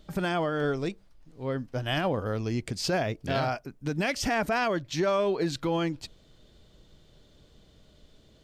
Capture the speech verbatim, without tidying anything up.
half an hour early, or an hour early, you could say. Yeah. Uh, the next half hour, Joe is going to